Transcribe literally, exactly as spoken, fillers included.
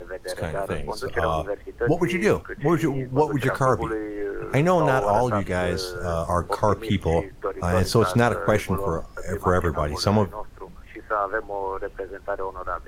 Kind of things. Uh, what would you do? What would you? What would your car be? I know not all of you guys uh, are car people, uh, and so it's not a question for for everybody. Some of